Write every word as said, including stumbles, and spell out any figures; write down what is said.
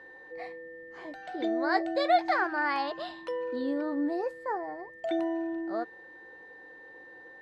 決まってるじゃない。夢さ。